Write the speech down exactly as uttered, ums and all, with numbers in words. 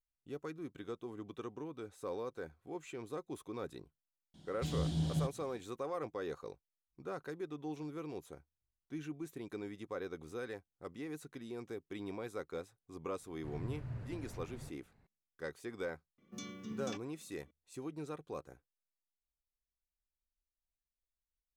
Я пойду и приготовлю бутерброды, салаты, в общем, закуску на день». «Хорошо. А Сан Саныч за товаром поехал?» «Да, к обеду должен вернуться. Ты же быстренько наведи порядок в зале, объявятся клиенты, принимай заказ, сбрасывай его мне, деньги сложи в сейф». «Как всегда». «Да, но не все. Сегодня зарплата».